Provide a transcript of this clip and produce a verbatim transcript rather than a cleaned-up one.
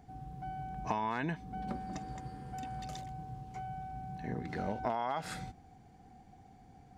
On. There we go. Off.